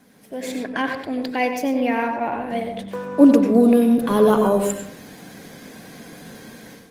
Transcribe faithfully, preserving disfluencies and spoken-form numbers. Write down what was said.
Zwischen acht und dreizehn Jahre alt. Und wohnen alle auf